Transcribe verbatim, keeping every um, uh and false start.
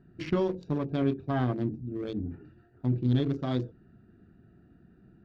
A short, solitary clown entered the ring, honking an oversized